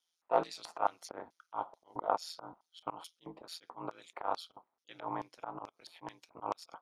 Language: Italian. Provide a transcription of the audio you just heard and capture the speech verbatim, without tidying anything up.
Tali sostanze, acqua o gas, sono spinte a seconda del caso e le aumenteranno la pressione intorno alla sacca.